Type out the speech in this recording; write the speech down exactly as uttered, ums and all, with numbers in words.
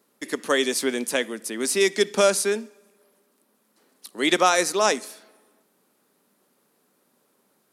We could pray this with integrity. Was he a good person? Read about his life.